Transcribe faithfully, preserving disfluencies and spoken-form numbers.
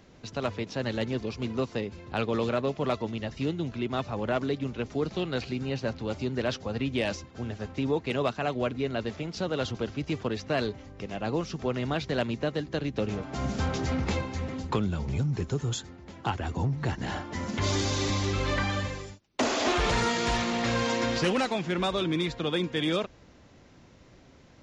hasta la fecha en el año dos mil doce, algo logrado por la combinación de un clima favorable y un refuerzo en las líneas de actuación de las cuadrillas, un efectivo que no baja la guardia en la defensa de la superficie forestal, que en Aragón supone más de la mitad del territorio. Con la unión de todos, Aragón gana. Según ha confirmado el ministro de Interior,